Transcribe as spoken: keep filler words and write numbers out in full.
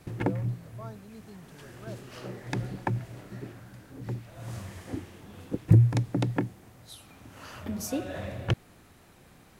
You don't find anything to regret. Let me see.